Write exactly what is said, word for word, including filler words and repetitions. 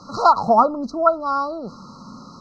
ข้าขอให้มึงช่วยไง